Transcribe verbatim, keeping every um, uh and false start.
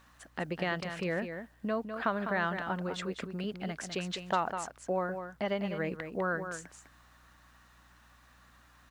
I began, I began to, fear, to fear no, no common ground, ground on which we could meet and exchange thoughts, or, at any rate, words.